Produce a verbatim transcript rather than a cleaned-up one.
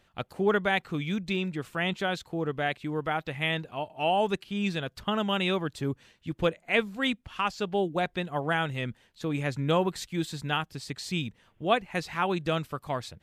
A quarterback who you deemed your franchise quarterback, you were about to hand all the keys and a ton of money over to. You put every possible weapon around him so he has no excuses not to succeed. What has Howie done for Carson?